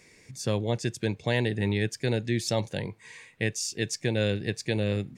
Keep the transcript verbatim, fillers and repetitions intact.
So once it's been planted in you, it's going to do something. It's it's gonna it's gonna